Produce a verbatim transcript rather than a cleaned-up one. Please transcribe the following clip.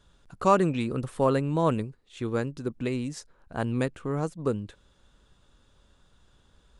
Accordingly, on the following morning, she went to the place and met her husband.